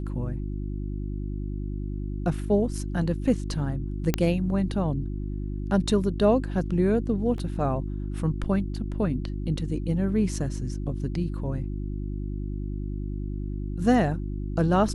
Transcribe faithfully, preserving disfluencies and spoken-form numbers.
coy. A fourth and a fifth time the game went on, until the dog had lured the waterfowl from point to point into the inner recesses of the decoy. There, a last